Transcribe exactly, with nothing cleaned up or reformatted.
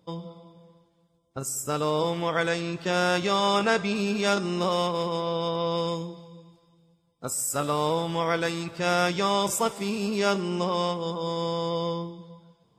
السلام عليك يا نبي الله السلام عليك يا صفي الله